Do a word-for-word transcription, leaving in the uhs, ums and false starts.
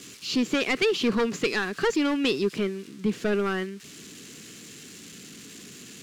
she say I think she homesick ah cause you know maid you can different one